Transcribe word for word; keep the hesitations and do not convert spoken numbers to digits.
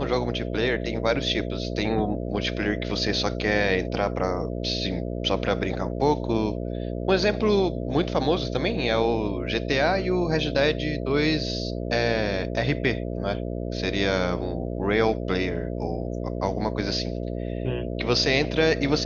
jogo multiplayer tem vários tipos. Tem o multiplayer que você só quer entrar pra, sim, só pra brincar um pouco. Um exemplo muito famoso também é o G T A e o Red Dead dois é, R P, não é? Seria um Real Player ou alguma coisa assim. Hum. Que você entra e você